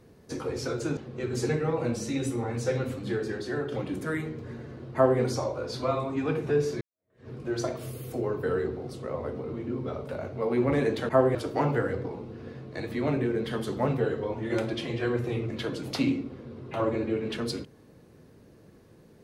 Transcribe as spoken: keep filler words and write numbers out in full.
So it's a, you have this integral, and C is the line segment from zero, zero, zero to one, two, three. How are we going to solve this? Well, you look at this, and there's like four variables, bro. Like, what do we do about that? Well, we want it in terms, how are we going to one variable? And if you want to do it in terms of one variable, you're going to have to change everything in terms of t. How are we going to do it in terms of